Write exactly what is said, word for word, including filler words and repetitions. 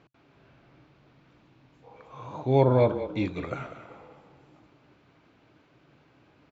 хоррор игры